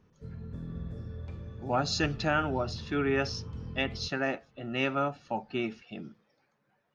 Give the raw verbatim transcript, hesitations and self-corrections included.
Washington was furious at Sharpe and never forgave him.